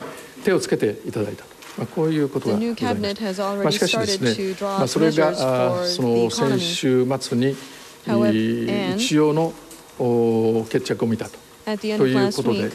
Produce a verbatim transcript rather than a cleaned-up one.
手をつけていただいたと。こういうことがございます。まあ、しかしですね、まあ、それがその先週末に一応の決着を見たとということで